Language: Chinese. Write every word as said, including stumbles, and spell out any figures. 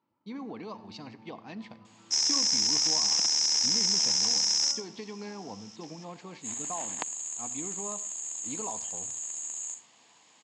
因为我这个偶像是比较安全的。就比如说啊，你为什么选择我呢？就这就跟我们坐公交车是一个道理啊。比如说一个老头